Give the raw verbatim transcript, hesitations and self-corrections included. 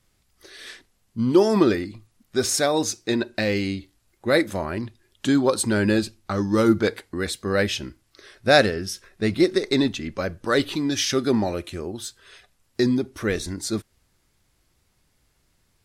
Normally, the cells in a grapevine do what's known as aerobic respiration. That is, they get their energy by breaking the sugar molecules in the presence of